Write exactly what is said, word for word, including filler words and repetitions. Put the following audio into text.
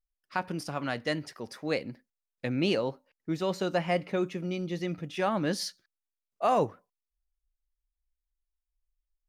happens to have an identical twin, Emil, who's also the head coach of Ninjas in Pajamas. Oh.